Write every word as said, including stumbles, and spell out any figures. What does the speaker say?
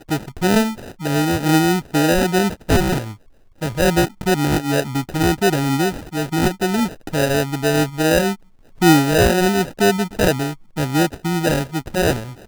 Disappearance by the enemy Fred and Stedman. A habit could not yet be commented on. This was not the least tad of the day's day. He read and understood the tether of which he was the task.